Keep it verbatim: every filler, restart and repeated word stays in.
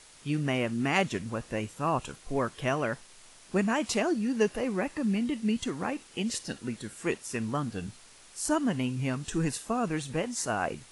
You may imagine what they thought of poor Keller, when I tell you that they recommended me to write instantly to Fritz in London, summoning him to his father's bedside.